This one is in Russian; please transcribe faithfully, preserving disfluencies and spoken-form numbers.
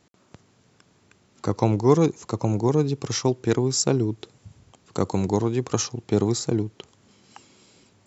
в каком городе прошел первый салют в каком городе прошел первый салют